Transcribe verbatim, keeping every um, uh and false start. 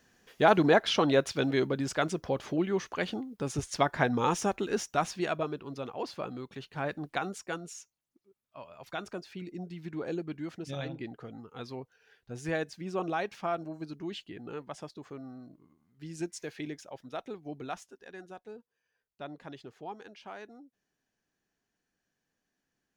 Ja, du merkst schon jetzt, wenn wir über dieses ganze Portfolio sprechen, dass es zwar kein Maßsattel ist, dass wir aber mit unseren Auswahlmöglichkeiten ganz, ganz au auf ganz, ganz viel individuelle Bedürfnisse Ja. eingehen können. Also, das ist ja jetzt wie so 'n Leitfaden, wo wir so durchgehen, ne? Was hast du für 'n wie sitzt der Felix aufm Sattel? Wo belastet er den Sattel? Dann kann ich 'ne Form entscheiden.